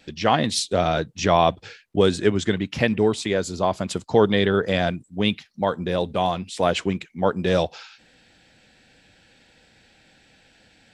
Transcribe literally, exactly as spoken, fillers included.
The Giants' uh, job was it was going to be Ken Dorsey as his offensive coordinator and Wink Martindale, Don slash Wink Martindale,